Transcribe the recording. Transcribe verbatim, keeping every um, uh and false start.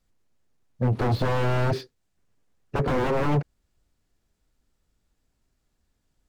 Entonces, le pongo